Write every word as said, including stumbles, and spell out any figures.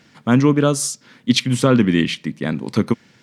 Bence o biraz içgüdüsel de bir değişiklik. Yani o takım